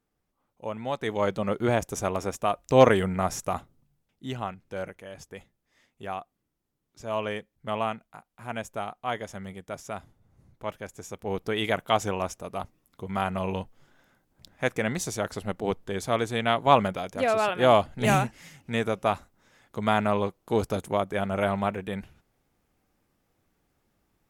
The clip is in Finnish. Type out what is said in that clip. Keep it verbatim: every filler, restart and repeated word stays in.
on motivoitunut yhdestä sellaisesta torjunnasta ihan törkeästi. Ja se oli, me ollaan hänestä aikaisemminkin tässä podcastissa puhuttu Iker Casillasta, tota, kun mä en ollut, hetkinen, missä jaksossa me puhuttiin? Se oli siinä valmentajat jaksossa. Joo, valmentajat. Joo, niin, Joo. niin tota, kun mä en ollut kuusitoistavuotiaana Real Madridin